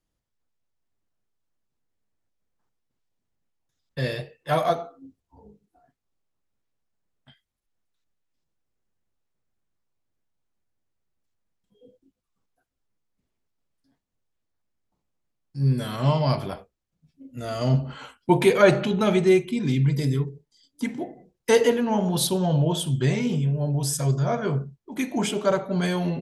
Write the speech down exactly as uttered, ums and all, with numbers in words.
É, a- a- não, Ávila, não. Porque olha, tudo na vida é equilíbrio, entendeu? Tipo, e- ele não almoçou um almoço bem, um almoço saudável? O que custa o cara comer um,